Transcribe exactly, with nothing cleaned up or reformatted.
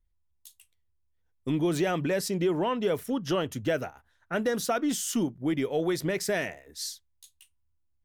Ngozi and Blessing dey run their food joint together and dem sabi soup wey dey always make sense.